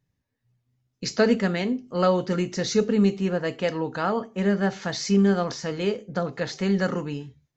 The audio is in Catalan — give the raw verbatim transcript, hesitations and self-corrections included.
Històricament, la utilització primitiva d'aquest local era de fassina del celler del castell de Rubí.